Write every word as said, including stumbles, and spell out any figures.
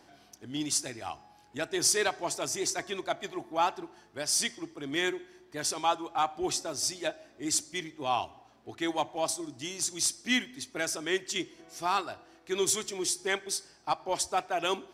ministerial. E a terceira apostasia está aqui no capítulo quatro, versículo primeiro, que é chamado a apostasia espiritual. Porque o apóstolo diz, o Espírito expressamente fala, que nos últimos tempos apostatarão